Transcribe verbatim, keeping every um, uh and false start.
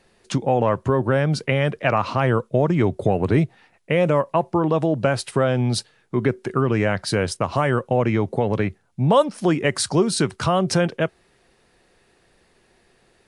to all our programs and at a higher audio quality, and our upper-level best friends who get the early access, the higher audio quality, monthly exclusive content episodes.